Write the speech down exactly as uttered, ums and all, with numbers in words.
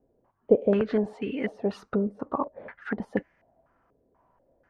The agency is responsible for the